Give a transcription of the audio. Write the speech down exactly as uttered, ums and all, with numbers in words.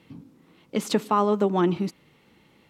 is to follow the one who